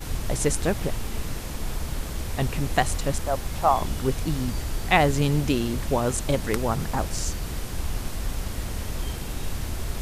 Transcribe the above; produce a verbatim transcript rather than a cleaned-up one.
My sister pled, and confessed herself charmed with Eve, as indeed was everyone else.